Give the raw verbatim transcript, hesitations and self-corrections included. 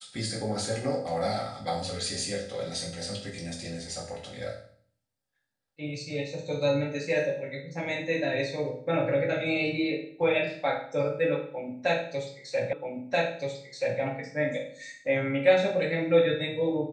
supiste cómo hacerlo, ahora vamos a ver si es cierto. En las empresas pequeñas tienes esa oportunidad. Sí, sí, eso es totalmente cierto, porque justamente la- eso, bueno, creo que también ahí juega el factor de los contactos cercanos, contactos cercanos que se tengan. En mi caso, por ejemplo, yo tengo